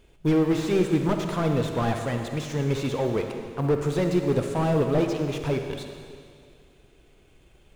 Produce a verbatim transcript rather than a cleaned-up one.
We were received with much kindness by our friends Mister and Missus Ulrich, and were presented with a file of late English papers.